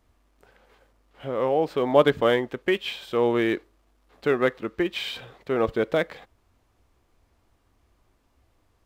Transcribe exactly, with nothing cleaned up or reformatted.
Also modifying the pitch, so we turn back to the pitch, turn off the attack.